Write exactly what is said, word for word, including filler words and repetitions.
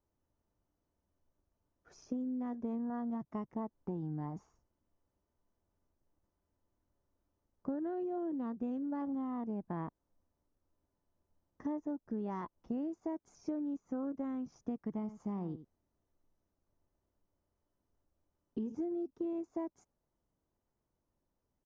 不審な電話がかかっています。このような電話があれば、家族や警察署に相談してください。泉警察